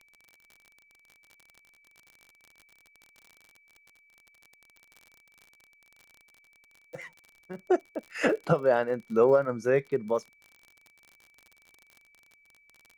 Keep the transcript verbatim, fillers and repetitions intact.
طب يعني أنت اللي هو أنا مذاكر بس